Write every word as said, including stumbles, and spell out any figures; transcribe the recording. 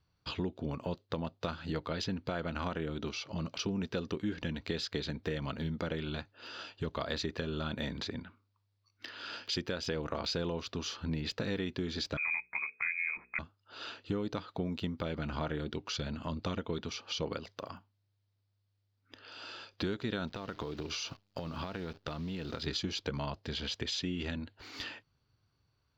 Lukuun ottamatta jokaisen päivän harjoitus on suunniteltu yhden keskeisen teeman ympärille, joka esitellään ensin. Sitä seuraa selostus niistä erityisistä, joita kunkin päivän harjoitukseen on tarkoitus soveltaa. Työkirjan tarkoitus on harjoittaa mieltäsi systemaattisesti siihen,